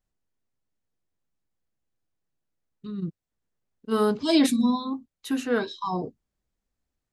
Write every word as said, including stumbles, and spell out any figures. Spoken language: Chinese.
嗯嗯，它有什么就是好？